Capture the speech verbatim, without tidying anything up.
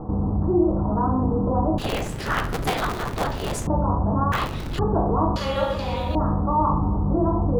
คลินิกของเรามีตัวให้เทสค่ะใจลองทำตัวเทสไปก่อนก็ได้ถ้าเกิดว่าไม่โอเคเนี่ยก็ไม่ต้องซื้อ